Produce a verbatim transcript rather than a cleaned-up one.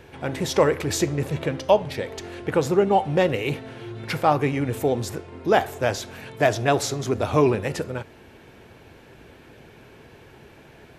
and historically significant object, because there are not many Trafalgar uniforms that left. There's, there's Nelson's with the hole in it at the